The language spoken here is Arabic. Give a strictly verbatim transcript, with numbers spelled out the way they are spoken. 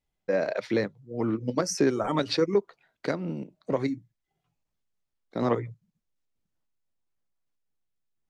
افلام، والممثل اللي عمل شيرلوك كان رهيب، كان رهيب.